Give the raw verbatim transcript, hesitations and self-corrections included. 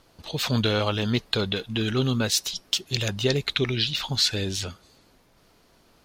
En profondeur les méthodes de l'onomastique et la dialectologie française.